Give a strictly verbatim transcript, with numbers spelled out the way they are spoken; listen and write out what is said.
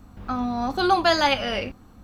อ๋อคุณลุงเป็นอะไรเอ่ย